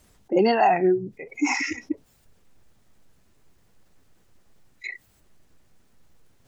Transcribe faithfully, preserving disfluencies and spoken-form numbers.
Thế nên là